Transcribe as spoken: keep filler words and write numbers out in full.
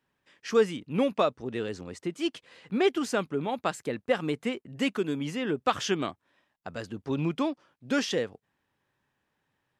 Choisie non pas pour des raisons esthétiques, mais tout simplement parce qu'elle permettait d'économiser le parchemin, à base de peau de mouton, de chèvre